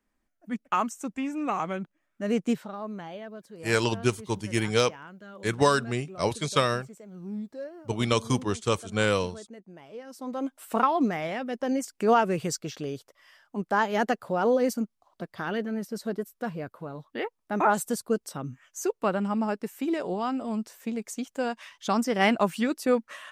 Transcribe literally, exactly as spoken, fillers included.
Wie kamst du zu diesem Namen? Na, die, die Frau Meyer war zuerst. Yeah, a little difficulty getting up. It worried me. I was concerned. But we know Cooper is tough as nails. Halt nicht Meyer, sondern Frau Meyer, weil dann ist klar, welches Geschlecht. Und da er der Karl ist und der Karli, dann ist das halt jetzt der Herr Karl. Ja, dann passt das gut zusammen. Super, dann haben wir heute viele Ohren und viele Gesichter. Schauen Sie rein auf YouTube.